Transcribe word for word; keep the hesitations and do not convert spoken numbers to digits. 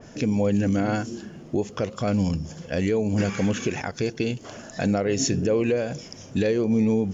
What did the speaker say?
وإنما وفق القانون. اليوم هناك مشكل حقيقي أن رئيس الدولة لا يؤمن